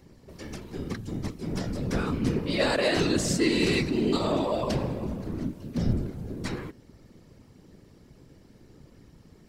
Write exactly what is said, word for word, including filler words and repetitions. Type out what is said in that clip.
Cambiar el signo.